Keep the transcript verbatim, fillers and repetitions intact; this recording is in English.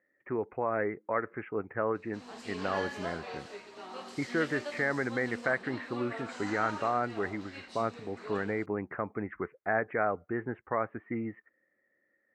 to apply artificial intelligence in knowledge management. He served as chairman of manufacturing solutions for Yanban, where he was responsible for enabling companies with agile business processes